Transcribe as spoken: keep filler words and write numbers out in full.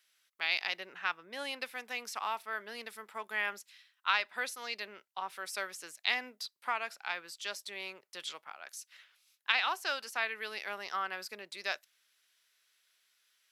right? I didn't have a million different things to offer, a million different programs. I personally didn't offer services and products. I was just doing digital products. I also decided really early on I was going to do that